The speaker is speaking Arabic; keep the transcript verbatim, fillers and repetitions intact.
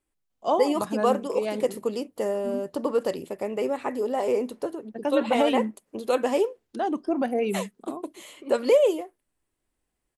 اه، زي ما اختي احنا ال- برضو، اختي كانت في يعني كليه آه، طب بيطري، فكان دايما حد يقول لها ايه، انتوا بتوع انتوا بتوع دكاتره بهايم. الحيوانات، انتوا بتوع البهايم. لا، دكتور بهايم اه. طب ليه؟